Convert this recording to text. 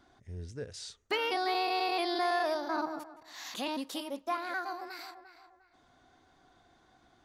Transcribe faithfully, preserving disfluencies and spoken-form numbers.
is this. Feeling love, can you keep it down?